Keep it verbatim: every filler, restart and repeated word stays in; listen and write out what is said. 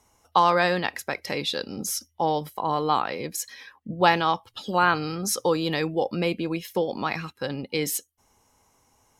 our own expectations of our lives when our plans, or, you know, what maybe we thought might happen is